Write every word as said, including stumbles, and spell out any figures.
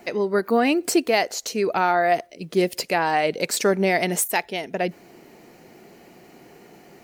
Well, we're going to get to our gift guide extraordinaire in a second, but I